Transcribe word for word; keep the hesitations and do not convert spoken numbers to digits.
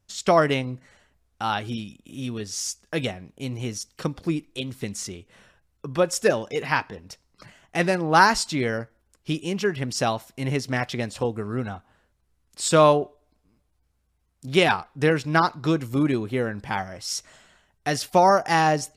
starting. Uh, he he was, again, in his complete infancy. But still, it happened. And then last year, he injured himself in his match against Holger Rune. So, yeah, there's not good voodoo here in Paris. As far as